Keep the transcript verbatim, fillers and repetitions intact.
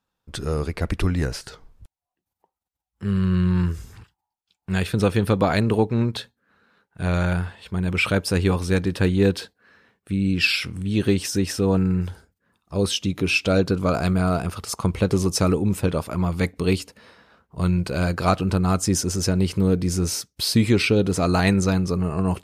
und äh, rekapitulierst? Mm, na, ich finde es auf jeden Fall beeindruckend. Äh, ich meine, er beschreibt es ja hier auch sehr detailliert, wie schwierig sich so ein Ausstieg gestaltet, weil einem ja einfach das komplette soziale Umfeld auf einmal wegbricht. Und äh, gerade unter Nazis ist es ja nicht nur dieses psychische, das Alleinsein, sondern auch noch